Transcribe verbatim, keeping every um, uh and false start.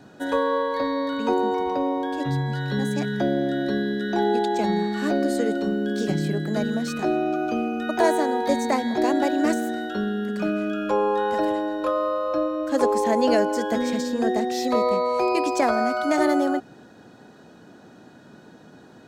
ありがとう。ケーキも引きません。ゆきちゃんがハッとすると息が白くなりました。お母さんのお手伝いも頑張ります。だからだから家族さんにんが写った写真を抱きしめて、ゆきちゃんは泣きながら眠って